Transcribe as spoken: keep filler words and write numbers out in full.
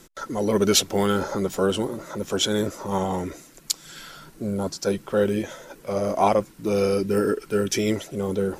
I'm a little bit disappointed in the first one, in the first inning. Um, not to take credit uh, out of the their their team, you know, they're